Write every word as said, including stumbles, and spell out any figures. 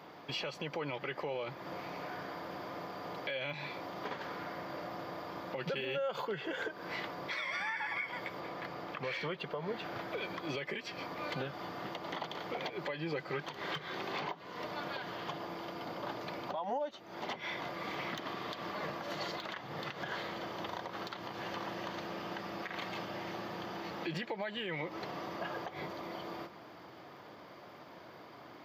Сейчас не понял прикола. Э. Окей. Да нахуй. Может выйти помочь? Закрыть? Да. Пойди закрой. Помочь? Иди помоги ему.